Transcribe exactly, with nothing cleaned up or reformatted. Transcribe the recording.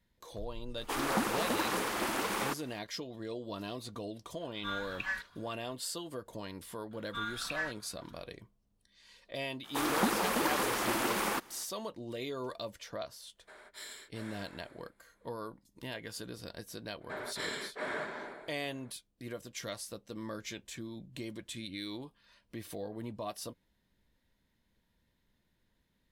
coin that you are playing is an actual real one ounce gold coin or one ounce silver coin for whatever you're selling somebody. And you always have to have this somewhat layer of trust in that network. Or, yeah, I guess it is a, it's a network of sorts. And you'd have to trust that the merchant who gave it to you before when you bought something